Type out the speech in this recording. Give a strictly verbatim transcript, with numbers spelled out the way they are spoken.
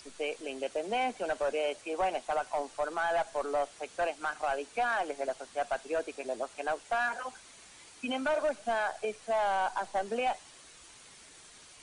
de la independencia. Uno podría decir, bueno, estaba conformada por los sectores más radicales de la Sociedad Patriótica y la Logia Lautaro. Sin embargo, esa, esa asamblea